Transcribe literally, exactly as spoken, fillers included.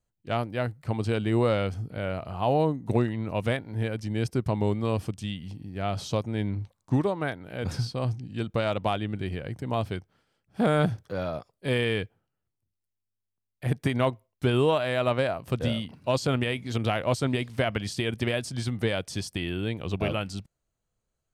Jeg, jeg kommer til at leve af, af havregryn og vand her de næste par måneder, fordi jeg er sådan en guttermand, at så hjælper jeg dig bare lige med det her. Ikke? Det er meget fedt. ja. øh, at det er nok bedre af at lade være, fordi ja. også selvom jeg ikke, som sagt, også selvom jeg ikke verbaliserer det, det vil altid ligesom være til stede, ikke? Og så på ja. et eller andet tidspunkt